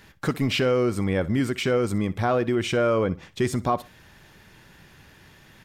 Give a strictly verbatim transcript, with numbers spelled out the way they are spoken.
cooking shows and we have music shows, and me and Pally do a show, and Jason Pops.